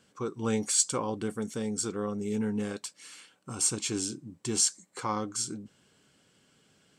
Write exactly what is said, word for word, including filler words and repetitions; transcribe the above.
put links to all different things that are on the internet, uh, such as Discogs.